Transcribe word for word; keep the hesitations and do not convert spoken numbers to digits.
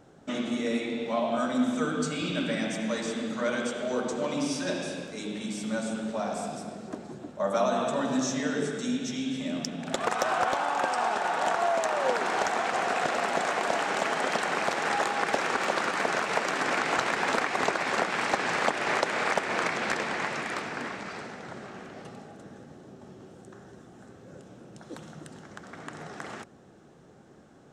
A P A while earning thirteen advanced placement credits or twenty-six A P semester classes. Our valedictorian this year is D G Kim.